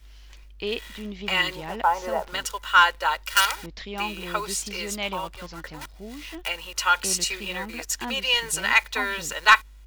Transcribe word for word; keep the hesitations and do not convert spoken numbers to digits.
et d'une ville mondiale, Sao Paulo. Le triangle décisionnel est représenté en rouge et le triangle indécisionnel en bleu.